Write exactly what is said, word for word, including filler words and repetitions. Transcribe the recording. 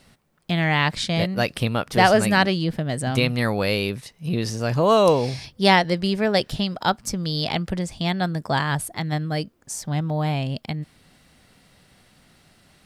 interaction. That, like came up to that us. That was and, like, not a euphemism. Damn near waved. He was just like, hello. Yeah, the beaver like came up to me and put his hand on the glass and then like swam away. And